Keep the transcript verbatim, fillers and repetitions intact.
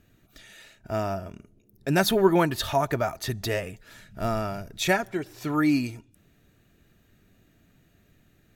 Um, and that's what we're going to talk about today. Uh, chapter three